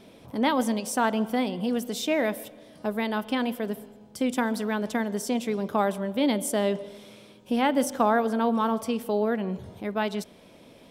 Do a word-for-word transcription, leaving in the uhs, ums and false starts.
And that was an exciting thing. He was the sheriff of Randolph County for the two terms around the turn of the century when cars were invented. So he had this car. It was an old Model T Ford, and everybody just...